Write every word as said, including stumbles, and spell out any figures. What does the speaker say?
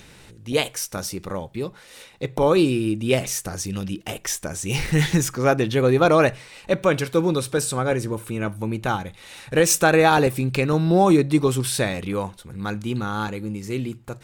di ecstasy proprio, e poi di estasi, no di ecstasy, scusate il gioco di parole, e poi a un certo punto spesso magari si può finire a vomitare. Resta reale finché non muoio, e dico sul serio, insomma il mal di mare, quindi sei lì